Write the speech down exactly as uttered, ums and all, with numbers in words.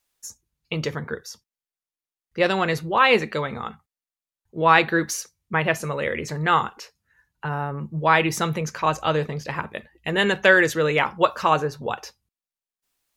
in different groups. The other one is, why is it going on? Why groups might have similarities or not. Um, why do some things cause other things to happen? And then the third is really, yeah, what causes what?